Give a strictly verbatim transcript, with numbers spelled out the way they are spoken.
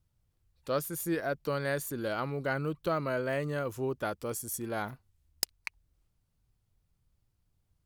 Tɔsisi etɔ̃lia si le Amuganutoa me lae nye Volta tɔsisi la.